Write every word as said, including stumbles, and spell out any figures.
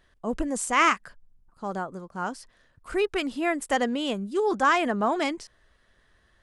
"Open the sack," called out Little Klaus. "Creep in here instead of me, and you will die in a moment."